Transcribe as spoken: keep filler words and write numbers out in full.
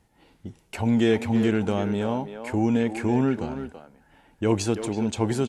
경계에 경계를 더하며 교훈에 교훈을 더하며 여기서 조금 저기서